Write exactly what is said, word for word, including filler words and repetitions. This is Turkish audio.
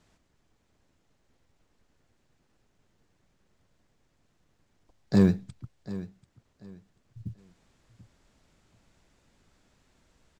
Evet. Evet. Evet.